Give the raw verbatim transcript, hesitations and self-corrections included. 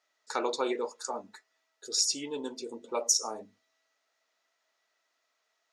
Carlotta jedoch krank, Christine nimmt ihren Platz ein.